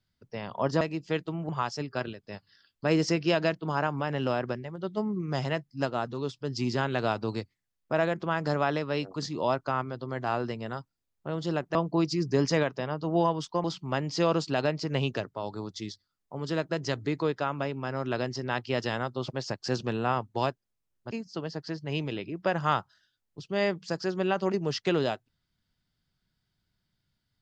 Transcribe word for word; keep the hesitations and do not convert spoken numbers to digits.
होते हैं और जब कि फिर तुम हासिल कर लेते हैं। भाई जैसे कि अगर तुम्हारा मन है लॉयर बनने में तो तुम मेहनत लगा दोगे, उसमें जी जान लगा दोगे। पर अगर तुम्हारे घर वाले वही किसी और काम में तुम्हें डाल देंगे ना, भाई मुझे लगता है हम कोई चीज दिल से करते हैं ना, तो वो हम उसको उस मन से और उस लगन से नहीं कर पाओगे वो चीज। और मुझे लगता है जब भी कोई काम भाई मन और लगन से ना किया जाए ना, तो उसमें सक्सेस मिलना बहुत, मतलब तुम्हें सक्सेस नहीं मिलेगी, पर हाँ उसमें सक्सेस मिलना थोड़ी मुश्किल हो जाती